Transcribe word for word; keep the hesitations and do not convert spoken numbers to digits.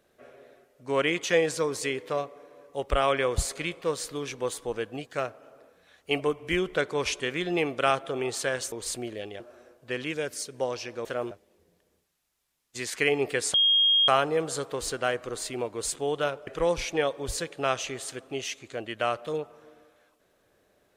Goreče in zavzeto opravljal skrito službo spovednika in bo bil tako številnim bratom in sestram usmiljenja, delivec Božjega trama. Z iskrenim kesanjem zato sedaj prosimo Gospoda, prošnjo vseh naših svetniških kandidatov,